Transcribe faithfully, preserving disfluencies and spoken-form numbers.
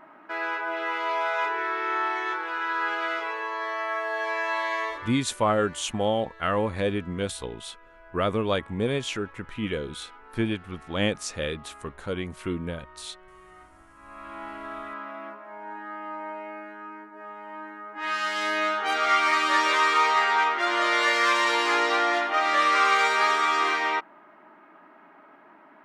These fired small, arrow-headed missiles, rather like miniature torpedoes, fitted with lance heads for cutting through nets.